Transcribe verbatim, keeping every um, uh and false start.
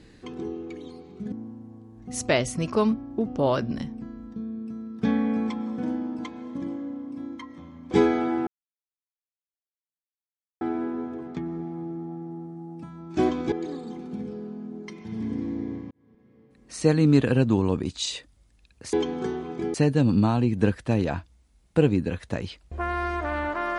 S pesnikom u podne. Selimir Radulović. Sedam malih drhtaja. Prvi drhtaj.